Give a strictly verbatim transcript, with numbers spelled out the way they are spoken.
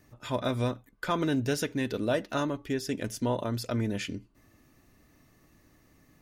However, common and designated light armor piercing and small arms ammunition.